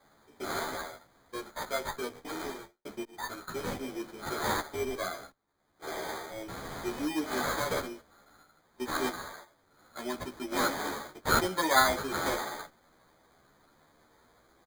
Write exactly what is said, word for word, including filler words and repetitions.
That's the opinion of the condition is to get it out. And the new discussion is just, I want you to work. It symbolizes that